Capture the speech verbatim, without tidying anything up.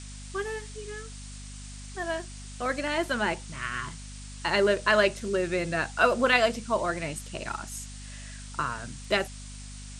wanna, you know, wanna organize. I'm like, nah. I live. I like to live in uh, what I like to call organized chaos. Um, that's